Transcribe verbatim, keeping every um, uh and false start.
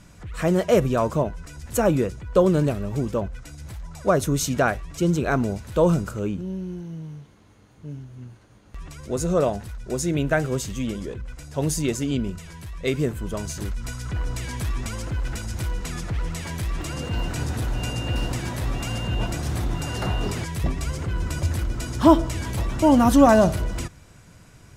还能 App 遥控，再远都能两人互动，外出携带、肩颈按摩都很可以。嗯嗯嗯。我是贺龙，我是一名单口喜剧演员，同时也是一名 A 片服装师。好，帮我拿出来了。